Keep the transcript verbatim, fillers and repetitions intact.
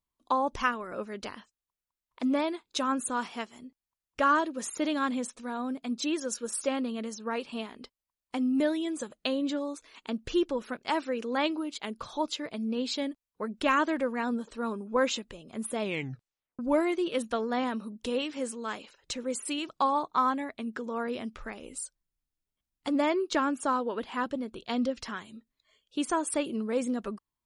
all power over death. And then John saw heaven. God was sitting on his throne, and Jesus was standing at his right hand. And millions of angels and people from every language and culture and nation were gathered around the throne worshiping and saying, "Worthy is the Lamb who gave his life to receive all honor and glory and praise." And then John saw what would happen at the end of time. He saw Satan raising up a